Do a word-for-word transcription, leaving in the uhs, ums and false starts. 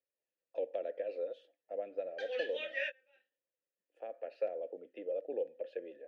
El pare Casas, abans d'anar a Barcelona, fa passar la comitiva de Colom per Sevilla.